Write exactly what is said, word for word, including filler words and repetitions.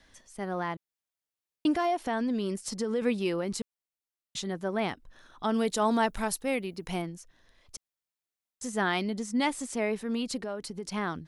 said Aladdin. I think I have found the means to deliver you into possession of the lamp, on which all my prosperity depends. To design, it is necessary for me to go to the town.